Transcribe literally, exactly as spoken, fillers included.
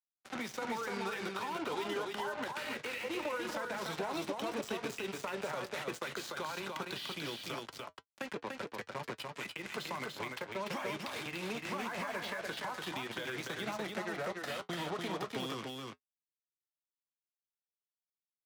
Be somewhere in the, in the condo, in your apartment, anywhere inside the house, as long as the plug and sleep is inside the house. It's like Scotty put the shields up. Think about it. Infrasonic wave technology. Right, right. Kidding me? I had a chance to talk to the inventor. He said, you know how we figured it out? We were working with a balloon.